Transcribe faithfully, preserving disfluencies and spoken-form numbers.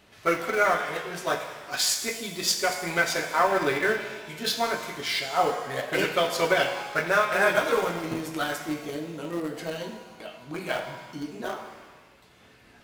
But I put it on and it was like a sticky, disgusting mess. An hour later, you just want to take a shower because yeah, it felt so bad. But now, and another one we used last weekend, remember we were trying? We got eaten up.